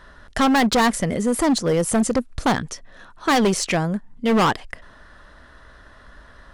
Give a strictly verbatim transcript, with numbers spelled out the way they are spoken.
Comrade Jackson is essentially a sensitive plant, highly strung, neurotic.